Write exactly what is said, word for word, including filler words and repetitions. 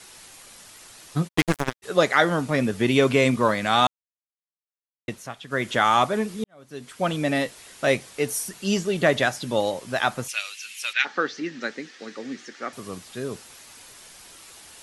Because, like, I remember playing the video game growing up. It's such a great job, and you know, it's a twenty minute, like, it's easily digestible, the episodes, and so that first season's, I think, like only six episodes too.